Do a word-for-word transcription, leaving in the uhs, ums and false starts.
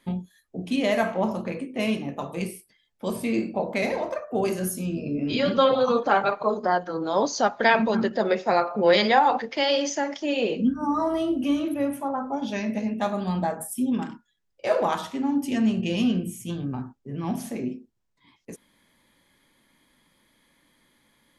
o que era a porta, o que é que tem, né? Talvez fosse qualquer outra coisa, assim. E o dono não estava acordado, não, só para poder também falar com ele, ó, o que que é isso aqui? Não, ninguém veio falar com a gente. A gente estava no andar de cima. Eu acho que não tinha ninguém em cima. Eu não sei.